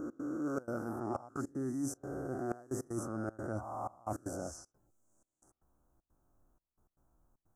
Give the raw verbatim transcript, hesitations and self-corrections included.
uh, opportunities in the United States of America after this.